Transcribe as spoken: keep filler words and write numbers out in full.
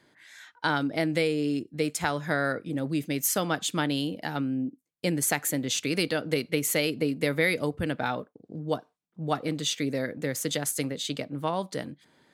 Um, and they they tell her, you know, we've made so much money um, in the sex industry. They don't. They they say they they're very open about what what industry they're they're suggesting that she get involved in.